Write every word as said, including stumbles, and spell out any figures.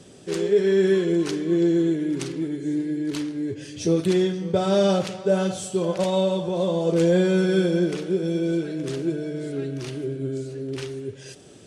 شدیم بر دست و آواره